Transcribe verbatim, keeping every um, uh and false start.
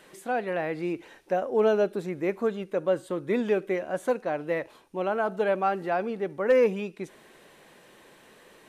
इस तरह जड़ा है जी तो उन्होंने तुसी देखो जी तो बस सो दिल के उत्ते असर करता है। मौलाना अब्दुल रहमान जामी दे बड़े ही किस